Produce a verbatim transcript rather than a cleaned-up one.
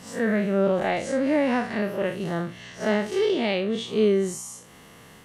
for regular little guys. So here I have kind of what I've eaten. I have Vinny Hay, which is